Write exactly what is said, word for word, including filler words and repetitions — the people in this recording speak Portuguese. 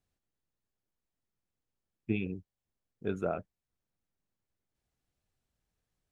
Sim, exato.